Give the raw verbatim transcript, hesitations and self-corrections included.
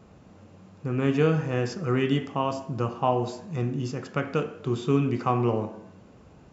the measure has already passed the House and is expected to soon become law